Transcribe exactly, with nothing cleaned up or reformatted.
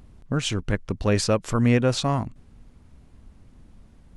Mercer picked the place up for me at a song.